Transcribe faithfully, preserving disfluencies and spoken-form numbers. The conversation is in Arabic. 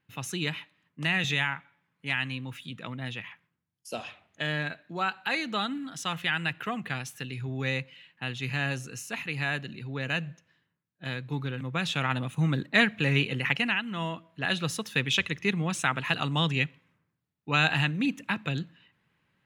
فصيح ناجع يعني مفيد أو ناجح. صح. آه وأيضا صار في عنا كرومكاست اللي هو الجهاز السحري هذا اللي هو رد آه جوجل المباشر على مفهوم الإيربلاي اللي حكينا عنه لأجل الصدفة بشكل كتير موسع بالحلقة الماضية، وأهمية أبل